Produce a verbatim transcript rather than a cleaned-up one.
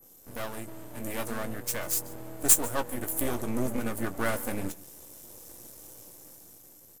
belly, and the other on your chest. This will help you to feel the movement of your breath and enjoy